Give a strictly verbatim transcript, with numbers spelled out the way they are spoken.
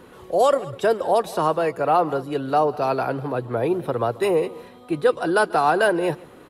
और चंद और सहाबा कराम रज़ी अल्लाह ताला अन्हुम अजमाइन फरमाते हैं कि जब अल्लाह ताला ने